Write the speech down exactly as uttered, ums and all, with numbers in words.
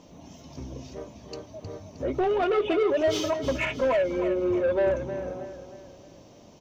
Eh kung ano, sige, wala naman akong magagawa eh.